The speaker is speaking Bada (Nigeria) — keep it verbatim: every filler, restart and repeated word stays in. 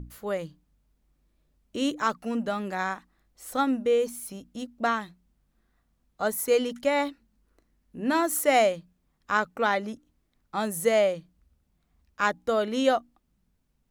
fuei i akun danga sambe si ikpa oselike nase akluali onze atoliyo